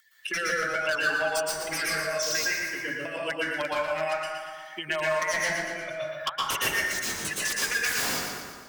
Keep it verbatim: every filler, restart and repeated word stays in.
There wants to be safe in public and whatnot, you know, and